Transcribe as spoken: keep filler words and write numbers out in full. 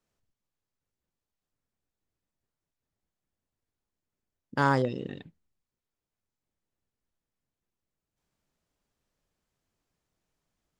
Ah, ya, ya, ya.